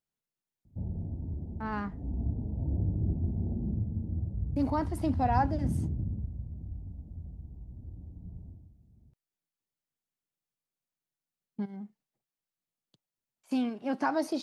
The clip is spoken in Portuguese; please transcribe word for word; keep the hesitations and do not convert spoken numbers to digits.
Ah, tem quantas temporadas? Hum. Sim, eu tava assistindo.